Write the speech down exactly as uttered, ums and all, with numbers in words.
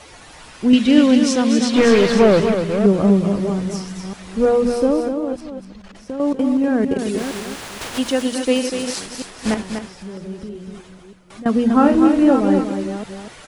We do in some mysterious way, you'll own at once. Grow so, so inured in each other's faces. That we hardly realize